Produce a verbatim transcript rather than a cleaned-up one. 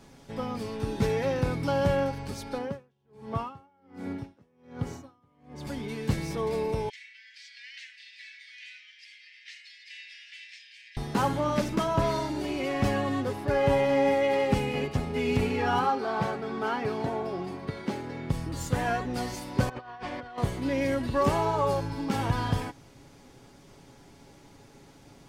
I was lonely and afraid to be all on my own. The sadness that I felt near broke my